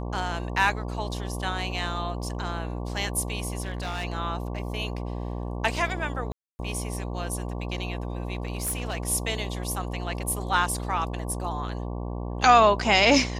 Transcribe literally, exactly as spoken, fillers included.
Um, agriculture is dying out. Um, plant species are dying off. I think, I can't remember what species it was at the beginning of the movie, but you see like spinach or something, like it's the last crop and it's gone. Oh, okay.